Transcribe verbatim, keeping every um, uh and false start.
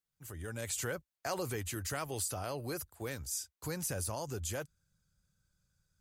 For your next trip, elevate your travel style with Quince. Quince has all the jet